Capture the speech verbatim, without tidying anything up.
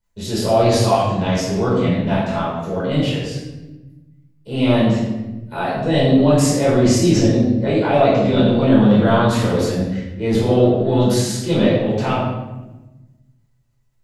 It's just always soft and nice to work in that top four inches. And uh, then once every season, I, I like to do in the winter when the ground's frozen, is we'll we'll skim it, we'll top